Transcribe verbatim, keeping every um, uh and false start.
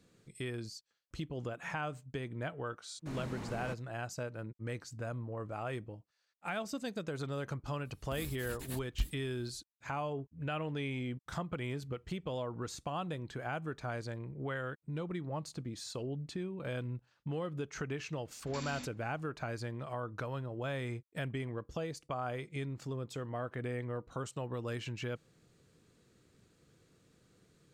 is people that have big networks leverage that as an asset and makes them more valuable. I also think that there's another component to play here, which is how not only companies, but people are responding to advertising where nobody wants to be sold to, and more of the traditional formats of advertising are going away and being replaced by influencer marketing or personal relationship.